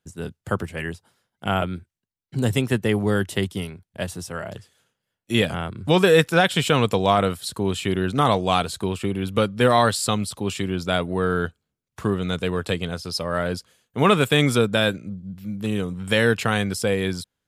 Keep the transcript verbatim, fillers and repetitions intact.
as the perpetrators. Um, I think that they were taking S S R Is. Yeah. Um, well, it's actually shown with a lot of school shooters. Not a lot of school shooters, but there are some school shooters that were proven that they were taking S S R Is. And one of the things that, that you know they're trying to say is